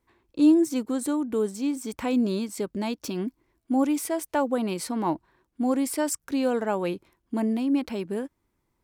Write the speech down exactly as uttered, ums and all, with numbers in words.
इं जिगुजौ द'जि जिथाइनि जोबनायथिं म'रीशास दावबायनाय समाव म'रीशास क्रिअ'ल रावै मोननै मेथाइबो